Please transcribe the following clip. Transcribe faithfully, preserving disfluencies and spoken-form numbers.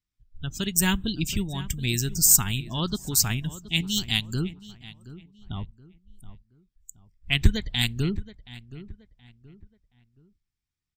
Now for example, if you want to measure the sine or the cosine of any angle, now enter that angle